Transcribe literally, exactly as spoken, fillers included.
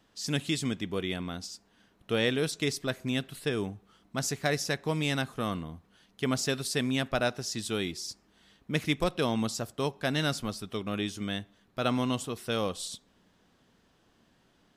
Συνοχίζουμε την πορεία μας. Το έλεος και η σπλαχνία του Θεού μας εχάρισε ακόμη ένα χρόνο και μας έδωσε μία παράταση ζωής. Μέχρι πότε όμως αυτό κανένας μας δεν το γνωρίζουμε παρά μόνος ο Θεός.